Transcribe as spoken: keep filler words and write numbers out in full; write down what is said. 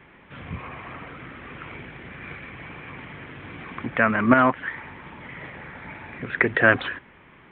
Down that mouth. It was good times.